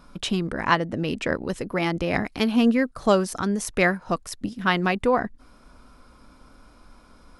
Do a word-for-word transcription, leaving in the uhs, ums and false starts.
chamber," added the Major with a grand air, "and hang your clothes on the spare hooks behind my door."